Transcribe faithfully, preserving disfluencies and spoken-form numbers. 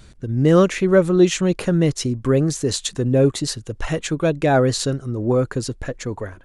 The Military Revolutionary Committee brings this to the notice of the Petrograd garrison and the workers of Petrograd.